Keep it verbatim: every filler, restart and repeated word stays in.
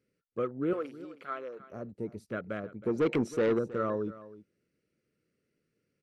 But really, he kind of had to take a step back because they can say that they're all